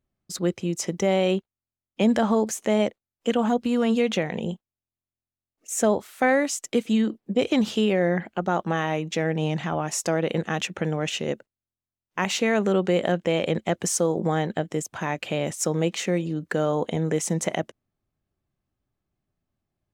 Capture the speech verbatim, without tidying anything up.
with you today in the hopes that it'll help you in your journey. So first, if you didn't hear about my journey and how I started in entrepreneurship, I share a little bit of that in episode one of this podcast. So make sure you go and listen to episode